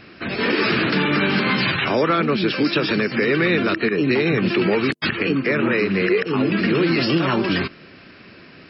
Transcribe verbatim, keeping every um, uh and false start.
Ahora nos escuchas en F M, en la T D T, en tu móvil, en R N Audio y en Audio.